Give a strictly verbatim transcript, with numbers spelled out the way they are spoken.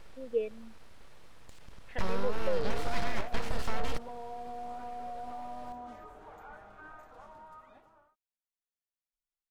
ตู้เย็นทำไม่หมดเลย